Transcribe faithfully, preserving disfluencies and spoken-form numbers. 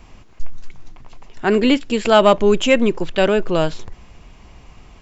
английские слова по учебнику второй класс